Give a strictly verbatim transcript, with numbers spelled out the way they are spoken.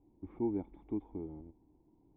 le flot vers tout autre, euh,